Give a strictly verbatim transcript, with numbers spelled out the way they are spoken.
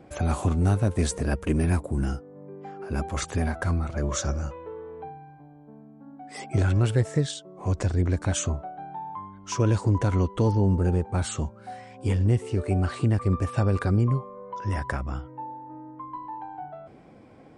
hasta la jornada desde la primera cuna a la postrera cama rehusada. Y las más veces, oh terrible caso, suele juntarlo todo un breve paso, y el necio que imagina que empezaba el camino le acaba.